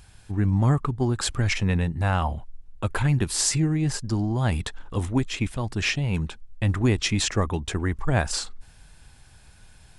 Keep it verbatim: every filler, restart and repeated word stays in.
remarkable expression in it now, a kind of serious delight of which he felt ashamed and which he struggled to repress.